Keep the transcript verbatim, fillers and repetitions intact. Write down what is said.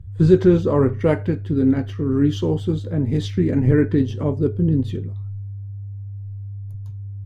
Visitors are attracted to the natural resources and history and heritage of the peninsula.